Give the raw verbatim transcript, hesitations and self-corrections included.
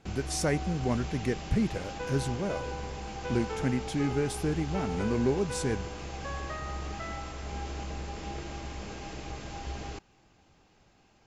that Satan wanted to get Peter as well. Luke twenty-two verse thirty-one, and the Lord said,